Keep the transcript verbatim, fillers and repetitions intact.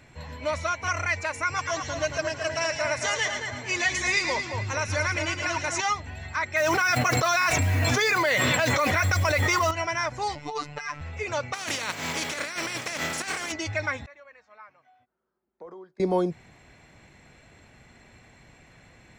Nosotros rechazamos contundentemente estas declaraciones y le exigimos a la señora ministra de Educación a que de una vez por todas firme el contrato colectivo de una manera justa y notoria y que realmente se reivindique el magisterio venezolano. Por último,